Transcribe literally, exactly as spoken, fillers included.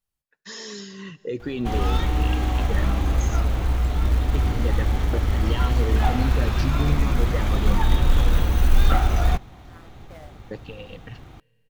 E quindi abbiamo messo e quindi abbiamo tagliato e comunque a giugno dobbiamo rientrare, Ah, ok. perché per